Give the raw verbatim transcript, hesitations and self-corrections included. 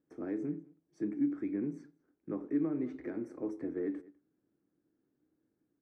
Weisen sind übrigens noch immer nicht ganz aus der Welt